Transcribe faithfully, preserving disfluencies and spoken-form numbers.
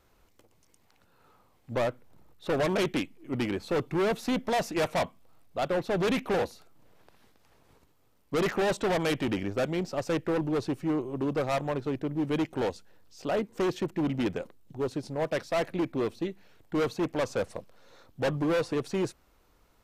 but so one hundred eighty degrees. So two F C plus F M, that also very close, very close to one hundred eighty degrees. That means, as I told, because if you do the harmonics, so it will be very close. Slight phase shift will be there because it's not exactly two F C, two F C plus F M, but because F C is